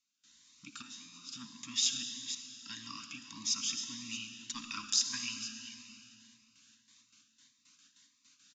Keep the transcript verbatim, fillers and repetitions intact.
because that persuaded a lot of people subsequently thought I was lying.